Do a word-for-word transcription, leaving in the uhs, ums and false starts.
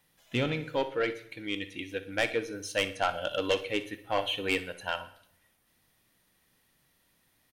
The unincorporated communities of Meggers and Saint Anna are located partially in the town.